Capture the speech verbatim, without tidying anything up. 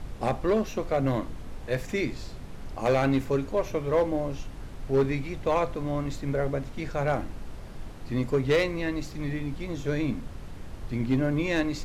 Απλός ο κανόν, ευθύς, αλλά ανηφορικός ο δρόμος που οδηγεί το άτομο στην πραγματική χαρά, την οικογένεια στην ειρηνική ζωή, την κοινωνία